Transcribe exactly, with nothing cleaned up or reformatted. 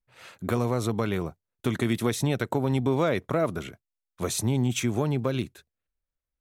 Голова заболела. Только ведь во сне такого не бывает, правда же? Во сне ничего не болит.